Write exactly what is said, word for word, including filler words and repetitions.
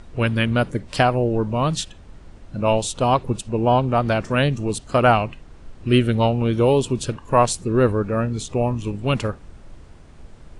When they met, the cattle were bunched, and all stock which belonged on that range was cut out, leaving only those which had crossed the river during the storms of winter.